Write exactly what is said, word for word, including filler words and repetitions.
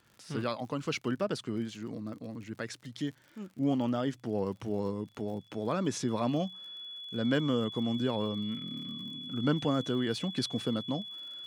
C'est-à-dire, mmh. encore une fois, je ne pollue pas parce que je ne vais pas expliquer mmh. où on en arrive pour, pour, pour, pour voilà, mais c'est vraiment la même, comment dire, euh, le même point d'interrogation. Qu'est-ce qu'on fait maintenant ?